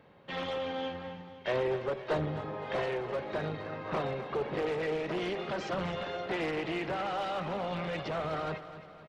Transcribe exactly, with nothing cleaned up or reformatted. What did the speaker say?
ऐ वतन ऐ वतन हमको तेरी कसम, तेरी राहों में जान